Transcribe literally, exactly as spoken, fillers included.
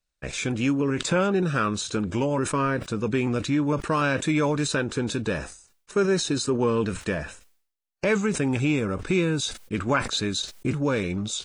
and you will return enhanced and glorified to the being that you were prior to your descent into death, for this is the world of death. Everything here appears, it waxes, it wanes,